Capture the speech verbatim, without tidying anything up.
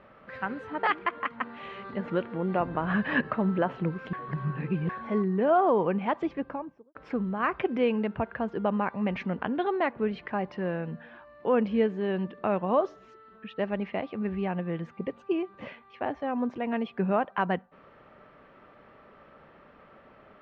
Kranz hat. Das wird wunderbar. Komm, lass los. Hallo und herzlich willkommen zurück zu Marketing, dem Podcast über Marken, Menschen und andere Merkwürdigkeiten. Und hier sind eure Hosts, Stefanie Ferch und Viviane Wildes-Gebitzki. Ich weiß, wir haben uns länger nicht gehört, aber